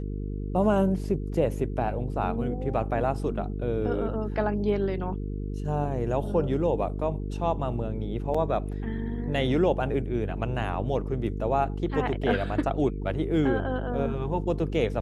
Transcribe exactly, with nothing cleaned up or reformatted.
ประมาณสิบเจ็ดสิบแปดองศาโอ้คุณที่บัสไปล่าสุดอ่ะเออเออเออเออกำลังเย็นเลยเนาะใช่แล้วเอคนยุโรปออ่ะก็ชอบมาเมืองนี้เพราะว่าแบบอ่ในายุโรปอันอื่นๆอ่ะมันหนาวหมดคุณบิบแต่ว่าที่โปใช่ รตุเกสอ่ะมันจะอุ่นกว่าที่อื่เออนเออเออเออเออพวกโปรตุเกส